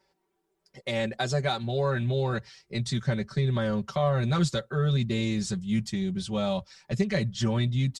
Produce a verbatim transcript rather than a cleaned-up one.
And as I got more and more into kind of cleaning my own car, and that was the early days of YouTube as well. I think I joined YouTube